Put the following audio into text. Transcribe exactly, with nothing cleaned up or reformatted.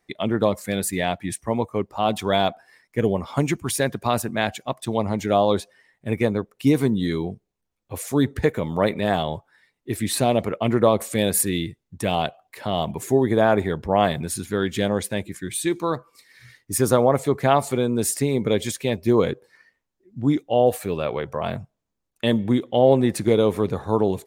the Underdog Fantasy app. Use promo code PODSWRAP. Get a one hundred percent deposit match up to one hundred dollars. And again, they're giving you a free pick'em right now if you sign up at underdog fantasy dot com. Before we get out of here, Brian, this is very generous. Thank you for your super. He says, I want to feel confident in this team, but I just can't do it. We all feel that way, Brian. And we all need to get over the hurdle of